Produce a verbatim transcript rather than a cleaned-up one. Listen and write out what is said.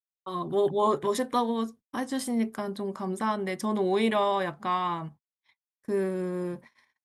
어 뭐 뭐 멋있다고 해 주시니깐 좀 감사한데 저는 오히려 약간 그